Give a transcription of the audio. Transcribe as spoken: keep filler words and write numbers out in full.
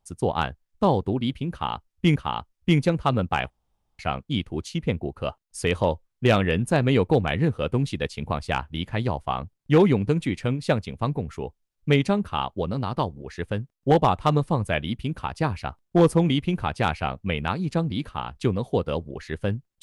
此作案，盗读礼品卡、并卡，并将它们摆上，意图欺骗顾客。随后，两人在没有购买任何东西的情况下离开药房。由永登据称向警方供述，每张卡我能拿到五十分，我把它们放在礼品卡架上，我从礼品卡架上每拿一张礼卡就能获得五十分。